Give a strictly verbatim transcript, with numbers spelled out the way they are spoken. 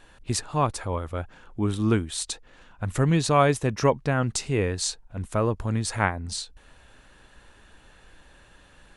His heart, however, was loosed, and from his eyes there dropped down tears and fell upon his hands.